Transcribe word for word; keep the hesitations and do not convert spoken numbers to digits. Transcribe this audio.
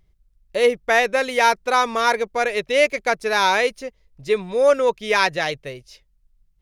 एहि पैदल यात्रा मार्ग पर एतेक कचरा अछि जे मोन ओकिया जाइत अछि।